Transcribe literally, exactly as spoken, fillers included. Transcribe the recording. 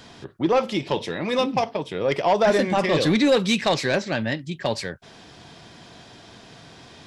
We love geek culture and we love pop culture, like all that in pop culture. We do love geek culture. That's what I meant. Geek culture.